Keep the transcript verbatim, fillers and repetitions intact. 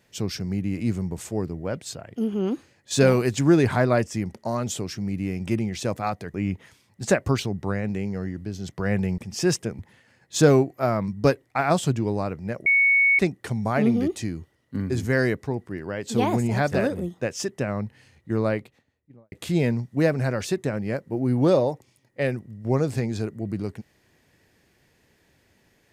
social media even before the website. Mm-hmm. So it really highlights the on social media and getting yourself out there. It's that personal branding or your business branding consistent. So, um, but I also do a lot of network. I think combining mm-hmm. the two mm-hmm. is very appropriate, right? So yes, when you have absolutely. that that sit down, you're like, you know, like Kian, we haven't had our sit down yet, but we will. And one of the things that we'll be looking